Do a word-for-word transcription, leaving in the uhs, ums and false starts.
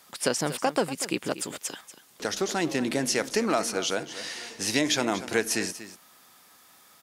sukcesem w katowickiej placówce. Ta sztuczna inteligencja w tym laserze zwiększa nam precyzję.